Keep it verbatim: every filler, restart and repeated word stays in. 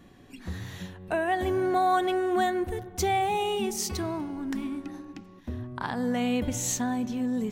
Early morning when the day is dawning, I lay beside you.